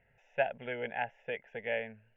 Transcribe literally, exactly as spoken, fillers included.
set blue in S six again.